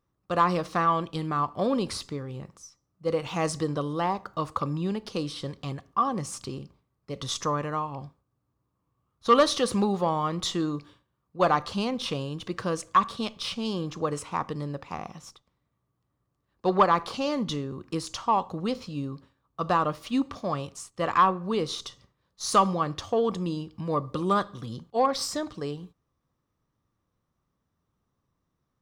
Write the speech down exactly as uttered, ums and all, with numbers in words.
But I have found in my own experience that it has been the lack of communication and honesty that destroyed it all. So let's just move on to what I can change, because I can't change what has happened in the past. But what I can do is talk with you about a few points that I wished someone told me more bluntly, or simply